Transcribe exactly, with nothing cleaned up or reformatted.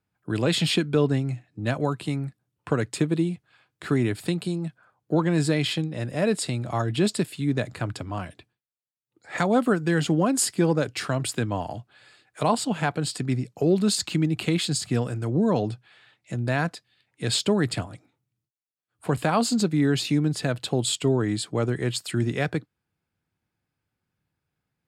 relationship building, networking, productivity, creative thinking, organization, and editing are just a few that come to mind. However, there's one skill that trumps them all. It also happens to be the oldest communication skill in the world, and that is storytelling. For thousands of years, humans have told stories, whether it's through the epic